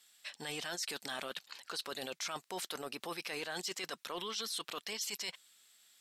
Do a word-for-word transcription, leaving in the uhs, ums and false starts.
на иранскиот народ. Господин Трамп повторно ги повика иранците да продолжат со протестите